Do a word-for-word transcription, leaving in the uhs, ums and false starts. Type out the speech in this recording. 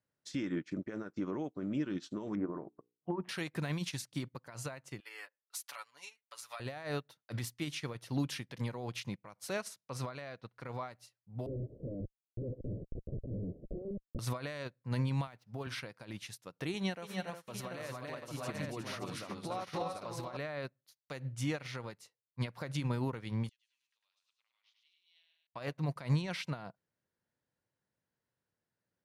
серию чемпионат Европы, мира и снова Европы. Лучшие экономические показатели страны позволяют обеспечивать лучший тренировочный процесс, позволяют открывать больше, позволяют нанимать большее количество тренеров, тренеров позволяют платить им большую зарплату, позволяют поддерживать необходимый уровень медицинского сопровождения. Поэтому, конечно,